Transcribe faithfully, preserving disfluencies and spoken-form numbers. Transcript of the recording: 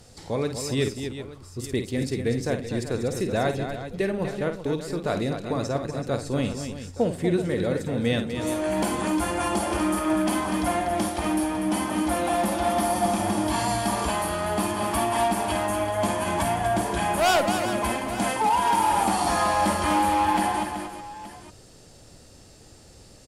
Cola de circo. Os pequenos e grandes artistas da cidade puderam mostrar todo o seu talento com as apresentações. Confira os melhores momentos.